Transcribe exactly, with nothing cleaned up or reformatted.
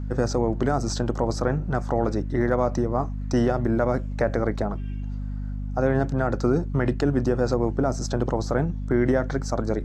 വിദ്യാഭ്യാസ വകുപ്പിലെ assistant professor in nephrology Ezhava തീവ തീയ ബില്ലവ കാറ്റഗറിക്കാണ്. അത് കഴിഞ്ഞാൽ പിന്നെ അടുത്തത് മെഡിക്കൽ വിദ്യാഭ്യാസ വകുപ്പിൽ assistant professor in paediatric surgery